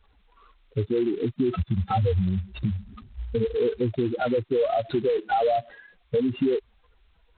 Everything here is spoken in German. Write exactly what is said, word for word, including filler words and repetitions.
It's really, it's really it's, it's, it's so up to date. Aber wenn ich hier